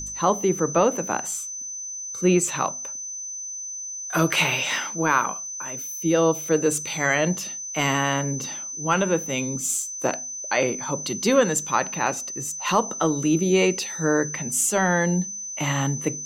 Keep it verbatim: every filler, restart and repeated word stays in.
healthy for both of us. Please help. Okay, wow. I feel for this parent. And one of the things that I hope to do in this podcast is help alleviate her concern and the